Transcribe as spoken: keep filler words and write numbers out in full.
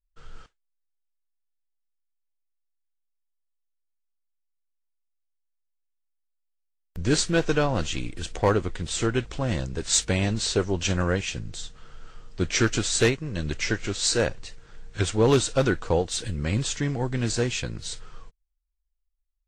This methodology is part of a concerted plan that spans several generations. The Church of Satan and the Church of Set, as well as other cults and mainstream organizations,